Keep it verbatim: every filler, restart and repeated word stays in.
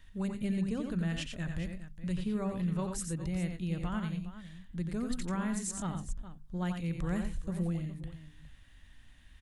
When in the Gilgamesh epic the hero invokes the dead Eabani, the ghost rises up like a breath of wind.